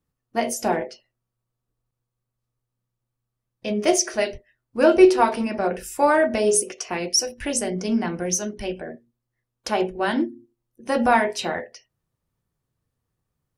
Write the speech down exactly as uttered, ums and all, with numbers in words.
Let's start. In this clip, we'll be talking about four basic types of presenting numbers on paper. Type one, the bar chart.